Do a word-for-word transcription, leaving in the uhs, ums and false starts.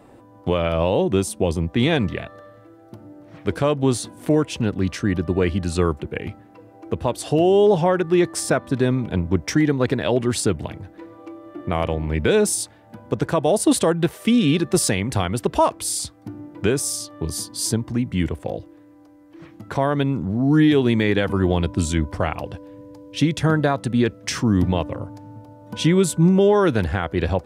Well, this wasn't the end yet. The cub was fortunately treated the way he deserved to be. The pups wholeheartedly accepted him and would treat him like an elder sibling. Not only this, but the cub also started to feed at the same time as the pups. This was simply beautiful. Carmen really made everyone at the zoo proud. She turned out to be a true mother. She was more than happy to help